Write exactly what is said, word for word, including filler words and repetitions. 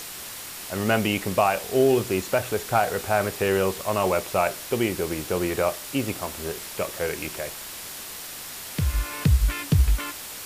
And remember, you can buy all of these specialist kite repair materials on our website, w w w dot easy composites dot co dot u k.